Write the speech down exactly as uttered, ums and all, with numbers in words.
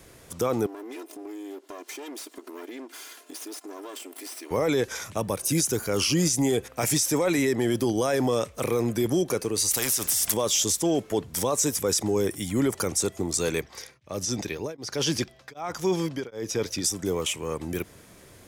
В данный момент мы пообщаемся, поговорим, естественно, о вашем фестивале, об артистах, о жизни. О фестивале я имею в виду Лайма Рандеву, который состоится с двадцать шестого по двадцать восьмое июля в концертном зале Адзинтри. Лайма, скажите, как вы выбираете артистов для вашего мероприятия?